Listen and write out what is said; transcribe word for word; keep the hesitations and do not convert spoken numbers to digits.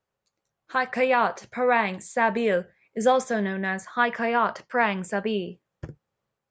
Hikayat Perang Sabil is also known as Hikayat Perang Sabi.